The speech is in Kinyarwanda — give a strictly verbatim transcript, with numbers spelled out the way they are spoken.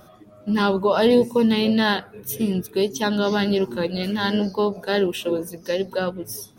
Ntabwo ari uko nari natsinzwe cyangwa banyirukanye, nta nubwo bwari ubushobozi bwari bwabuze.